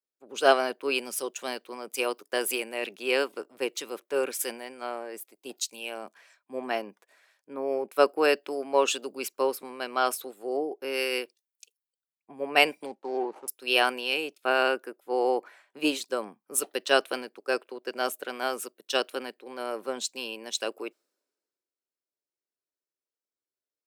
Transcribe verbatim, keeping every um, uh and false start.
побуждаването и насочването на цялата тази енергия вече в търсене на естетичния момент. Но това, което може да го използваме масово, е моментното състояние и това какво виждам. Запечатването, както от една страна, запечатването на външни неща, които